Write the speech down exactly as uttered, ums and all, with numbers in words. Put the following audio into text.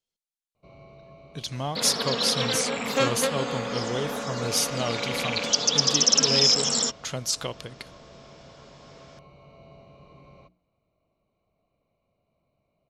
It marks Coxon's first album away from his now-defunct indie label Transcopic.